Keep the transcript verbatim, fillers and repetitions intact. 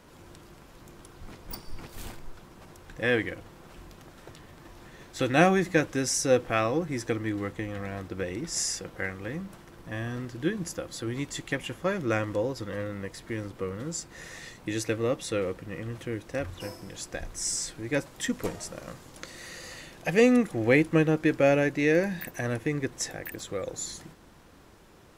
There we go. So now we've got this uh, pal. He's going to be working around the base, apparently, and doing stuff. So we need to capture five land balls and earn an experience bonus. You just level up, so open your inventory tab to open your stats. We got two points now. I think weight might not be a bad idea, and I think attack as well.